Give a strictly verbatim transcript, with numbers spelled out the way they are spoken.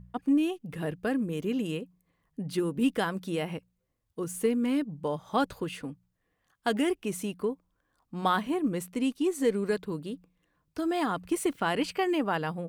अपने घर पर मेरे लिए जो भी काम किया है उससे मैं बहुत खुश हूँ। अगर किसी को माहिर मिस्त्री की ज़रूरत होगी तो मैं आपकी सिफ़ारिश करने वाला हूँ।